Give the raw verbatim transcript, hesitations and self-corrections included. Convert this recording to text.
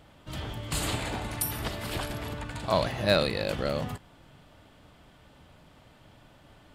Oh, hell yeah, bro.